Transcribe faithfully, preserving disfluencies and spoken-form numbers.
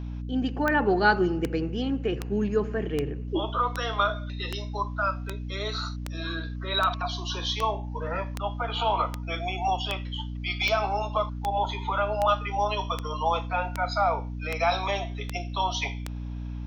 indicó el abogado independiente Julio Ferrer. Otro tema que es importante es el de la sucesión. Por ejemplo, dos personas del mismo sexo vivían juntos como si fueran un matrimonio, pero no están casados legalmente. Entonces,